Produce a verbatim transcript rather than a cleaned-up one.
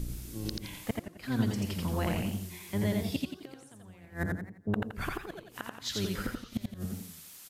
that come and take him away. And then he would go somewhere that would probably actually put him